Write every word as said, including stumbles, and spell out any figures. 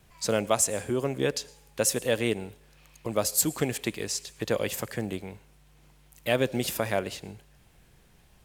sondern was er hören wird, das wird er reden, und was zukünftig ist, wird er euch verkündigen. Er wird mich verherrlichen.